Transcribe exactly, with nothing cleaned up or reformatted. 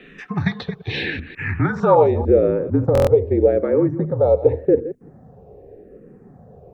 like, this always, uh, this always makes me laugh. I always think about